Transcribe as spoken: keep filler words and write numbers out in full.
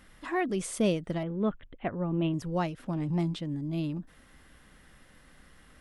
I'd hardly say that I looked at Romaine's wife when I mentioned the name.